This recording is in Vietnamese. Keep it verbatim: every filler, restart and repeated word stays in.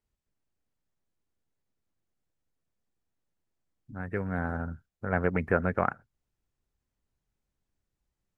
Nói chung là làm việc bình thường thôi các bạn.